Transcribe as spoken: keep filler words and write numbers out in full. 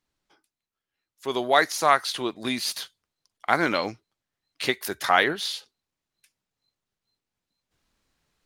for the White Sox to at least, I don't know, kick the tires?